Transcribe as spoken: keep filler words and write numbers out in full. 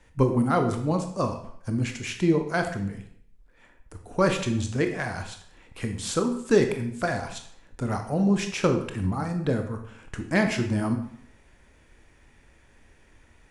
But when I was once up and Mister Steele after me, the questions they asked came so thick and fast that I almost choked in my endeavor to answer them